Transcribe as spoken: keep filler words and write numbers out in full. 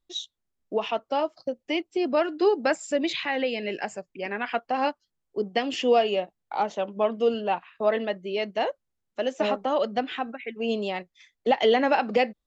وحطها في خطتي برضو، بس مش حاليا للأسف. يعني أنا حطها قدام شوية عشان برضو الحوار الماديات ده، فلسه اه. حطها قدام حبة حلوين يعني. لا اللي أنا بقى بجد